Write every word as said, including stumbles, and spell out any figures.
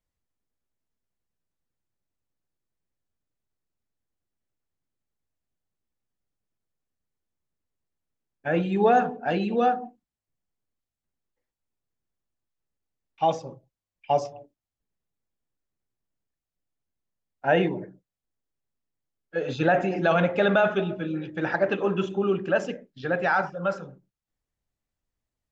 ايوه ايوه. حصل حصل. ايوه. جيلاتي لو هنتكلم بقى في ال- في ال- في الحاجات الاولد سكول والكلاسيك، جيلاتي عزة مثلا.